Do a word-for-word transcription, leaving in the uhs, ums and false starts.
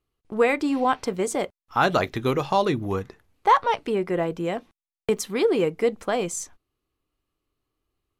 Where do you want to visit? I'd like to go to Hollywood. That might be a good idea. It's really a good place.